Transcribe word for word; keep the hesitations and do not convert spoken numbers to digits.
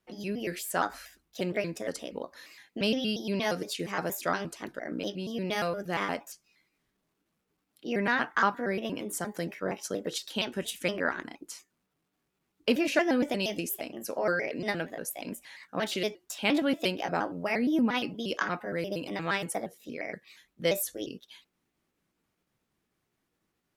you yourself can bring to the table. Maybe you know that you have a strong temper. Maybe you know that you're not operating in something correctly, but you can't put your finger on it. If you're struggling with any of these things or none of those things, I want you to tangibly think about where you might be operating in a mindset of fear this week.